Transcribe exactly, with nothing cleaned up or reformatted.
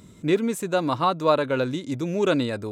ನಿರ್ಮಿಸಿದ ಮಹಾದ್ವಾರಗಳಲ್ಲಿ ಇದು ಮೂರನೆಯದು.